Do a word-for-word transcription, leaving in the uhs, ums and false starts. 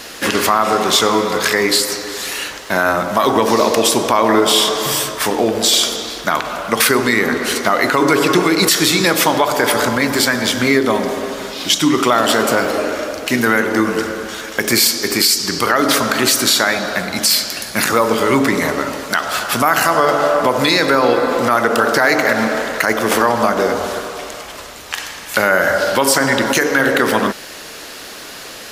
Voor de Vader, de Zoon, de Geest. Uh, maar ook wel voor de apostel Paulus. Voor ons. Nou, nog veel meer. Nou, ik hoop dat je toen weer iets gezien hebt van wacht even, gemeente zijn is meer dan de stoelen klaarzetten, kinderwerk doen. Het is, het is de bruid van Christus zijn en iets, een geweldige roeping hebben. Nou, vandaag gaan we wat meer wel naar de praktijk en kijken we vooral naar de... Uh, wat zijn nu de kenmerken van een